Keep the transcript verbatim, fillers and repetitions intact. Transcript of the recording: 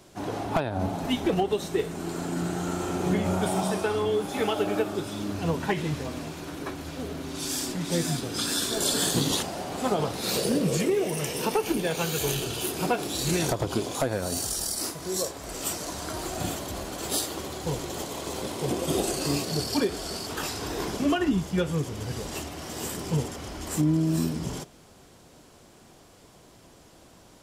はいはいはい。で一回戻してグリップさせたのうちがまたぐかっとあの回転とか繰り返すみたいな。なんかまあ地面をね叩くみたいな感じだと思うんですよ。叩く地面を叩く。はいはいはい。例えばこうこれこのまでに気がするんですよね。このうーん